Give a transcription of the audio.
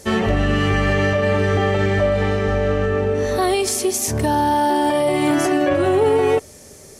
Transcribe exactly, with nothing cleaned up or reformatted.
I see skies of blue.